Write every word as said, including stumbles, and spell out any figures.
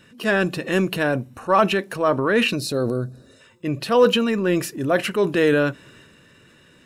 C A D to M C A D project collaboration server intelligently links electrical data